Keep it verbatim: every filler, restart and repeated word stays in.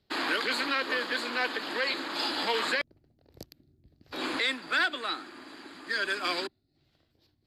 This is not the, this is not the great mosaic in Babylon. Yeah, that, uh,